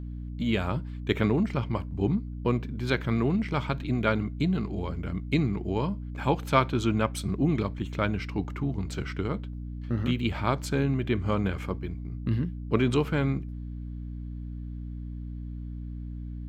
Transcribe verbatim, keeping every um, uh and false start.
Ja, der Kanonenschlag macht Bumm und dieser Kanonenschlag hat in deinem Innenohr, in deinem Innenohr hauchzarte Synapsen, unglaublich kleine Strukturen zerstört, mhm. die die Haarzellen mit dem Hörnerv verbinden. Mhm. Und insofern